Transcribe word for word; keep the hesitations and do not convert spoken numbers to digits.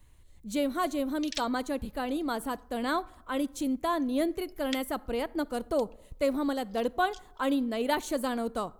जेव्हा जेव्हा मी कामाच्या ठिकाणी माझा तणाव आणि चिंता नियंत्रित करण्याचा प्रयत्न करतो तेव्हा मला दडपण आणि नैराश्य जाणवतं.